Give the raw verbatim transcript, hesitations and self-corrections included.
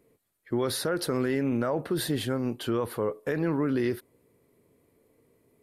He was certainly in no position to offer any relief.